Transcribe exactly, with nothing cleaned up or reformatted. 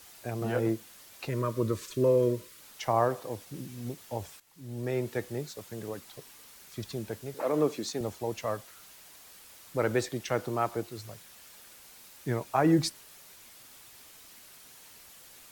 and yep. I came up with a flow chart of of main techniques. I think like fifteen techniques. I don't know if you've seen the flow chart, but I basically tried to map it as like, you know, are you